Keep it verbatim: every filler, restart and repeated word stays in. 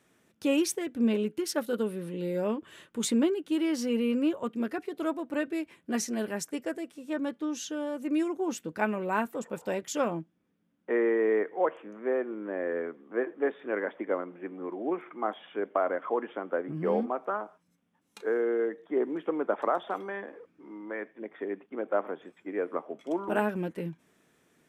Και είστε επιμελητής σε αυτό το βιβλίο, που σημαίνει, κύριε Ζιρίνη, ότι με κάποιο τρόπο πρέπει να συνεργαστήκατε και με τους δημιουργούς του. Κάνω λάθος, πέφτω έξω? Ε, όχι, δεν, δεν, δεν συνεργαστήκαμε με τους δημιουργούς, μας παρεχώρησαν τα δικαιώματα mm. ε, και εμείς το μεταφράσαμε με την εξαιρετική μετάφραση της κυρίας Βλαχοπούλου. Πράγματι.